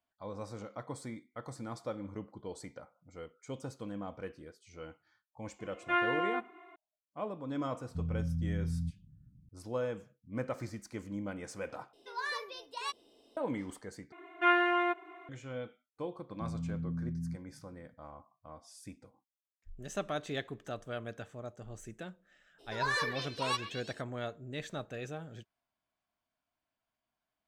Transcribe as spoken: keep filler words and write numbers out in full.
Ale zase, že ako si, ako si nastavím hrúbku toho sita, že čo cez to nemá pretiesť, že konšpiračná teória, alebo nemá cez to pretiesť zlé metafyzické vnímanie sveta. Veľmi úzke sito. Takže toľko to na začiatok, kritické myslenie a, a sito. Mne sa páči, Jakub, tá tvoja metafora toho sita. A ja zase môžem povedať, čo je taká moja dnešná téza, že